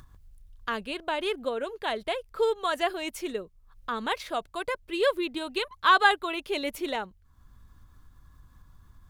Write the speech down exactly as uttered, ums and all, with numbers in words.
আগের বারের গরমকালটায় খুব মজা হয়েছিল। আমার সবকটা প্রিয় ভিডিও গেম আবার করে খেলেছিলাম।